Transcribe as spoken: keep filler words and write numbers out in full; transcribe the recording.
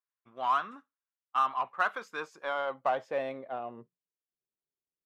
One, um, I'll preface this uh, by saying um,